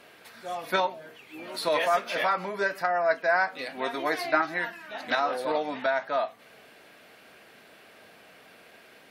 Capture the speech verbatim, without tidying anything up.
Phil, so if I if I move that tire like that, yeah. where the weights are down here, now it's rolling back up.